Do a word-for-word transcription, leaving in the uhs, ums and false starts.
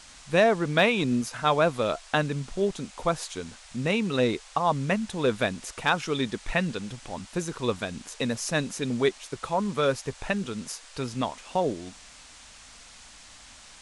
There remains, however, an important question, namely, are mental events causally dependent upon physical events in a sense in which the converse dependence does not hold?